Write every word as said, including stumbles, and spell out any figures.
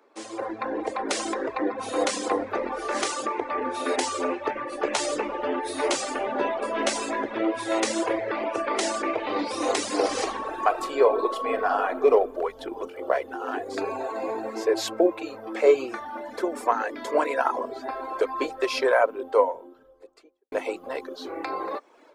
My T O looks me in the eye, good old boy too, looks me right in the eye and says, he says, Spooky paid Two Fine twenty dollars to beat the shit out of the dog to teach him to hate niggas.